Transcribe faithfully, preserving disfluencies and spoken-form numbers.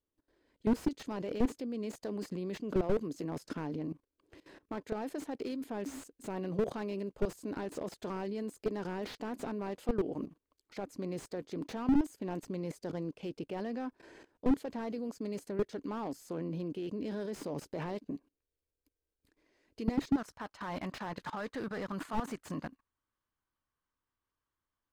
Jusic war der erste Minister muslimischen Glaubens in Australien. Mark Dreyfus hat ebenfalls seinen hochrangigen Posten als Australiens Generalstaatsanwalt verloren. Schatzminister Jim Chalmers, Finanzministerin Katie Gallagher und Verteidigungsminister Richard Marles sollen hingegen ihre Ressorts behalten. Die Nationals-Partei entscheidet heute über ihren Vorsitzenden.